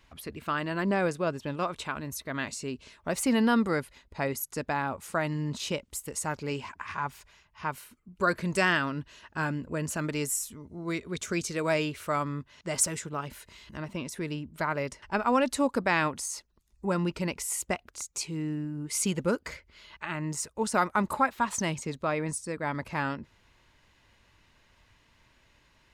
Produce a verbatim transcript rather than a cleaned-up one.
absolutely fine. And I know as well there's been a lot of chat on Instagram actually where I've seen a number of posts about friendships that sadly have have broken down um, when somebody has re- retreated away from their social life. And I think it's really valid. Um, I want to talk about when we can expect to see the book. And also I'm, I'm quite fascinated by your Instagram account.